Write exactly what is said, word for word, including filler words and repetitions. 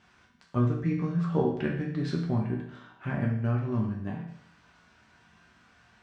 Other people have hoped and been disappointed. I am not alone in that.